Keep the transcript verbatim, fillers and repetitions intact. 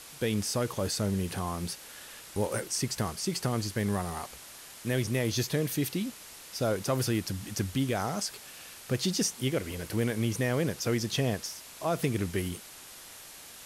been so close so many times. Well, six times. Six times he's been runner-up. Now he's now he's just turned fifty, so it's obviously it's a it's a big ask, but you just you got to be in it to win it, and he's now in it, so he's a chance. I think it'll be